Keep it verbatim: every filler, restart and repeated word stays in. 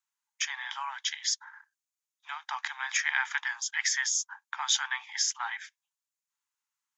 genealogies. No documentary evidence exists concerning his life.